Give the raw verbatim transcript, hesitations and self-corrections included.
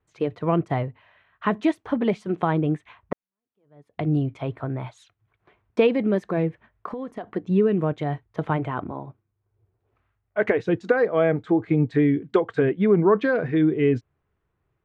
University of Toronto, have just published some findings that might give us a new take on this. David Musgrove caught up with Ewan Roger to find out more. Okay, so today I am talking to Doctor Ewan Roger, who is